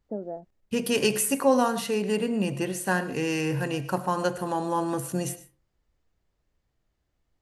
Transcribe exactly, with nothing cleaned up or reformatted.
tabii. Peki eksik olan şeylerin nedir? Sen e, hani kafanda tamamlanmasını